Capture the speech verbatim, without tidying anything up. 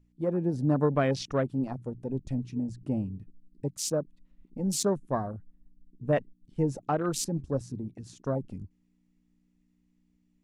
Yet it is never by a striking effort that attention is gained, except insofar that his utter simplicity is striking.